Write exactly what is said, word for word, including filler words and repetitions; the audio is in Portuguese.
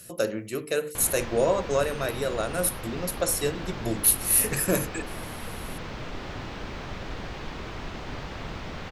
vontade. Um dia eu quero estar igual a Glória Maria lá nas dunas, passeando de buggy.